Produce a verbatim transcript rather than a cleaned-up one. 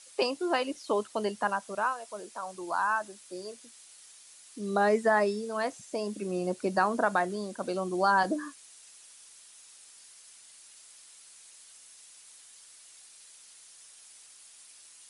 Tento usar ele solto quando ele tá natural, né? Quando ele tá ondulado, tento. Mas aí não é sempre, menina, porque dá um trabalhinho, cabelo ondulado.